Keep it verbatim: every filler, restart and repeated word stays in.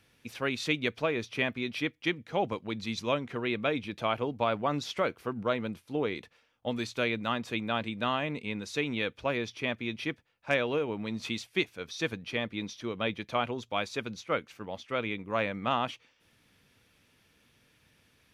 Three Senior Players Championship, Jim Colbert wins his lone career major title by one stroke from Raymond Floyd. On this day in nineteen ninety-nine, in the Senior Players Championship, Hale Irwin wins his fifth of seven Champions Tour major titles by seven strokes from Australian Graham Marsh.